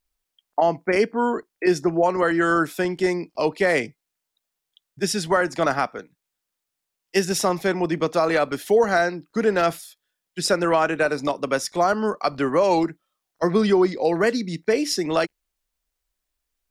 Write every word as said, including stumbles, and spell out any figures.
on paper is the one where you're thinking, okay, this is where it's going to happen. Is the San Fermo di Battaglia beforehand good enough to send a rider that is not the best climber up the road? Or will you already be pacing like